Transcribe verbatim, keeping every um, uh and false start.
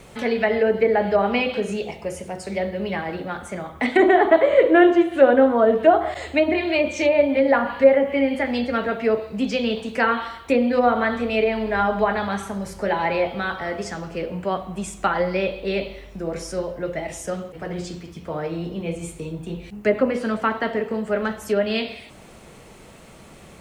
anche a livello dell'addome, così ecco, se faccio gli addominali, ma se no non ci sono molto, mentre invece nell'upper tendenzialmente, ma proprio di genetica, tendo a mantenere una buona massa muscolare, ma eh, diciamo che un po' di spalle e dorso l'ho perso, quadricipiti poi inesistenti. Per come sono fatta per conformazione